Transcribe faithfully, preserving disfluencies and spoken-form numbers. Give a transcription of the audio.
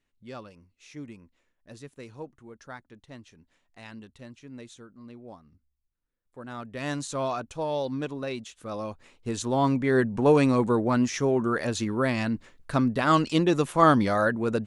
yelling, shooting, as if they hoped to attract attention, and attention they certainly won. For now Dan saw a tall, middle-aged fellow, his long beard blowing over one shoulder as he ran, come down into the farmyard with a